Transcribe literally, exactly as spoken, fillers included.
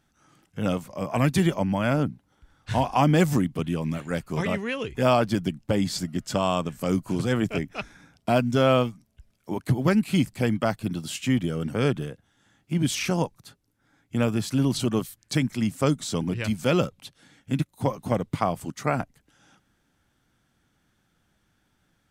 You know, and I did it on my own. I, I'm everybody on that record. Are you I, really? Yeah, I did the bass, the guitar, the vocals, everything. And uh, when Keith came back into the studio and heard it, he was shocked. You know, this little sort of tinkly folk song had yeah. developed into quite, quite a powerful track.